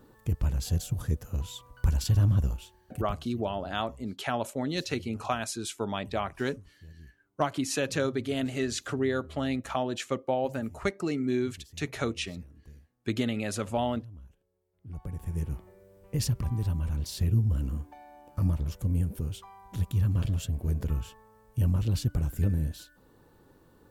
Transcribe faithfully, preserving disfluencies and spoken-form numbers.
que para ser sujetos, para ser amados. Rocky, while out in California taking classes for my doctorate, Rocky Seto began his career playing college football, then quickly moved to coaching, beginning as a volunteer. Lo perecedero es aprender a amar al ser humano. Amar los comienzos requiere amar los encuentros y amar las separaciones.